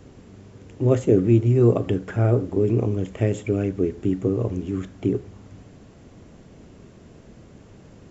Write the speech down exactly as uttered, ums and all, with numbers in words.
Watch a video of the car going on a test drive with people on YouTube.